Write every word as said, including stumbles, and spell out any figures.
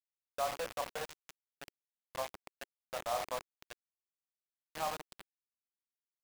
started comparing the last one.